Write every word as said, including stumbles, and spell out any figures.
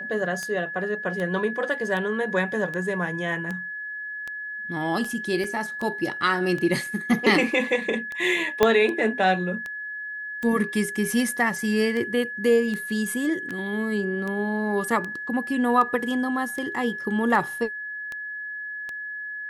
empezar a estudiar para ese parcial. No me importa que sean un mes, voy a empezar desde mañana. No, y si quieres, haz copia. Ah, mentiras. Podría intentarlo. Porque es que si está así de, de, de difícil, uy, no, o sea, como que uno va perdiendo más el, ahí como la fe.